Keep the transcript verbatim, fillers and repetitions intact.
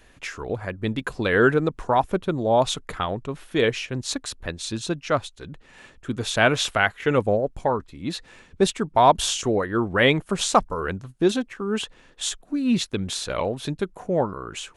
Neutral had been declared and the profit and loss account of fish and sixpences adjusted. To the satisfaction of all parties, Mister Bob Sawyer rang for supper, and the visitors squeezed themselves into corners,